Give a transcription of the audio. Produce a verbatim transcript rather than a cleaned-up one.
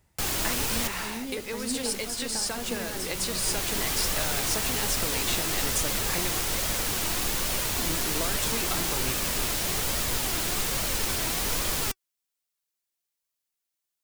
I, yeah, it, it was just, it's just such a, it's just such an, ex, uh, such an escalation, and it's like kind of largely unbelievable.